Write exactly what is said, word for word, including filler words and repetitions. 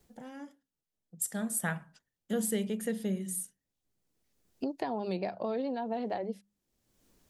Para descansar. Eu sei, o que que você fez? Então, amiga, hoje, na verdade,